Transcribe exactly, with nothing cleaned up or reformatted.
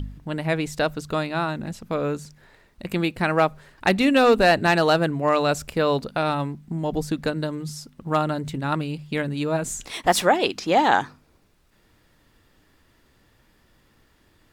when heavy stuff is going on, I suppose. It can be kind of rough. I do know that nine eleven more or less killed um, Mobile Suit Gundam's run on Toonami here in the U S. That's right, yeah.